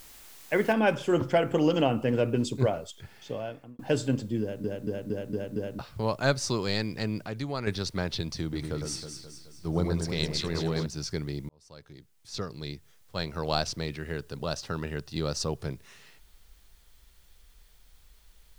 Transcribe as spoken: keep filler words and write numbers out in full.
every time I've sort of tried to put a limit on things, I've been surprised. So I'm hesitant to do that, that, that, that, that, that. Well, absolutely. And, and I do want to just mention too, because the women's game, Serena Williams is going to be most likely, certainly playing her last major here at the last tournament here at the U S Open.